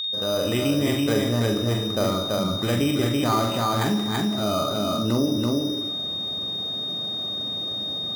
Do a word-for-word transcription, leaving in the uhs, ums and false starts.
The lady may present with uh, bloody discharge and, and uh, uh, no no